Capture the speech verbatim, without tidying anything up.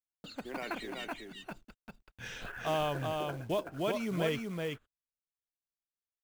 You're not shooting. You're not shooting. Um, um, what what, what do you make? What do you make